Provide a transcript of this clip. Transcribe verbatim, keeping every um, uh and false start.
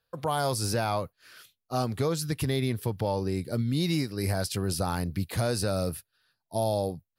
Bryles is out, um, goes to the Canadian Football League, immediately has to resign because of all